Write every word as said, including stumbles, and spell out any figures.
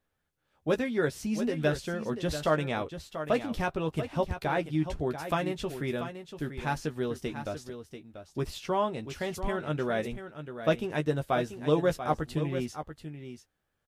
Whether you're a seasoned Whether investor a seasoned or just investor starting out, just starting Viking out, Capital can Viking help Capital guide can you help towards guide financial, you freedom financial freedom through passive real estate investing. Real estate investing. With strong and With transparent, strong and underwriting, transparent underwriting, Viking identifies low-risk opportunities, opportunities